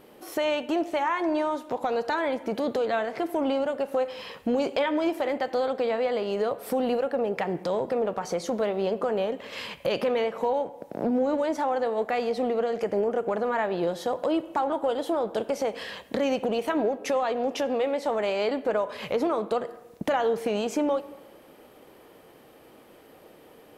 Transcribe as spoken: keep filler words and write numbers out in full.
Hace quince años, pues cuando estaba en el instituto, y la verdad es que fue un libro que fue muy, era muy diferente a todo lo que yo había leído. Fue un libro que me encantó, que me lo pasé súper bien con él, eh, que me dejó muy buen sabor de boca, y es un libro del que tengo un recuerdo maravilloso. Hoy Paulo Coelho es un autor que se ridiculiza mucho, hay muchos memes sobre él, pero es un autor traducidísimo.